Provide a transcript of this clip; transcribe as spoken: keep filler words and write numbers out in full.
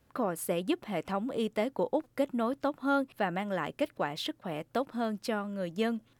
Core sẽ giúp hệ thống y tế của Úc kết nối tốt hơn và mang lại kết quả sức khỏe tốt hơn cho người dân.